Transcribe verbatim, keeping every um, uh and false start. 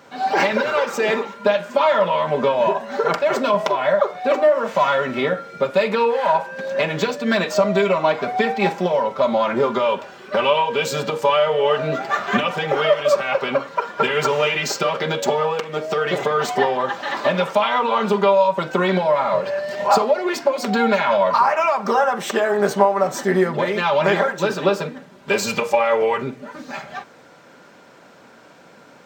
And then I said, that fire alarm will go off. There's no fire. There's never a fire in here. But they go off, and in just a minute, some dude on like the fiftieth floor will come on, and he'll go, hello, this is the fire warden. Nothing weird has happened. There's a lady stuck in the toilet on the thirty-first floor. And the fire alarms will go off for three more hours. So what are we supposed to do now, Arthur? I don't know. I'm glad I'm sharing this moment on Studio B. Wait, now, when I heard, listen, listen. This is the fire warden.